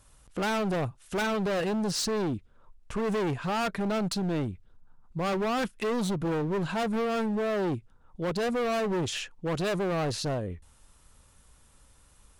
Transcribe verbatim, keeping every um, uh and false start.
Flounder, flounder in the sea, prithee hearken unto me. My wife Ilsebil will have her own way, whatever I wish, whatever I say.